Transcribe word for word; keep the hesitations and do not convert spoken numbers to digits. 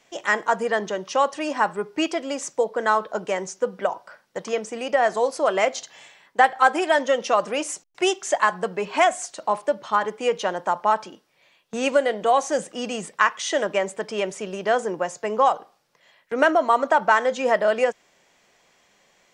and Adhir Ranjan Chaudhary have repeatedly spoken out against the bloc. The T M C leader has also alleged that Adhir Ranjan Chaudhary speaks at the behest of the Bharatiya Janata Party. He even endorses E D's action against the T M C leaders in West Bengal. Remember, Mamata Banerjee had earlier